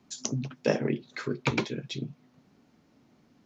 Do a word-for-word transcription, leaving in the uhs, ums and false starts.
very quick and dirty.